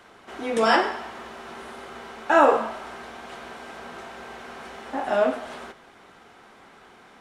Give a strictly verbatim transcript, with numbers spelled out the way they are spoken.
You won? Oh. Uh-oh.